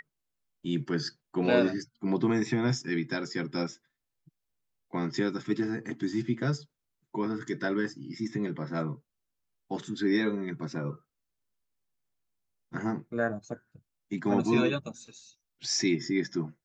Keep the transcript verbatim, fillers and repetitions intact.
Y pues, como, claro. dices, como tú mencionas, evitar ciertas, con ciertas fechas específicas, cosas que tal vez hiciste en el pasado o sucedieron en el pasado. Ajá. Claro, exacto. Y como bueno, pudo... sigo yo entonces. Sí, sigues tú.